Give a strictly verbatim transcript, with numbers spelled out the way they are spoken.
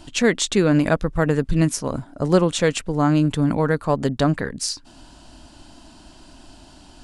A church, too, on the upper part of the peninsula, a little church belonging to an order called the Dunkards.